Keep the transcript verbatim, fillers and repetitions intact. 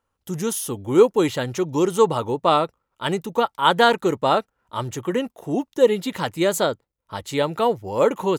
तुज्यो सगळ्यो पयशांच्यो गरजो भागोवपाक आनी तुका आदार करपाक आमचेकडेन खूब तरेचीं खातीं आसात हाची आमकां व्हड खोस.